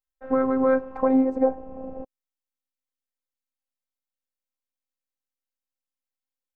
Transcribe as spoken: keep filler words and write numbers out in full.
where we were twenty years ago?